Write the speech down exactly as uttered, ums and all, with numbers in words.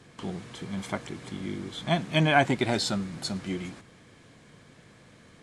to, and effective to use. And, and I think it has some, some beauty.